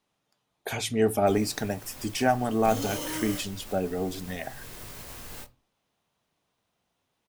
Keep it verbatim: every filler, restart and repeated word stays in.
Kashmir Valley is connected to Jammu and Ladakh regions by roads and air.